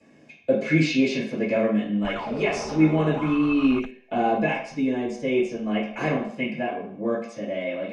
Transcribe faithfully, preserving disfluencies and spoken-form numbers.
appreciation for the government and like, yes, we want to be uh, back to the United States, and like, I don't think that would work today. Like,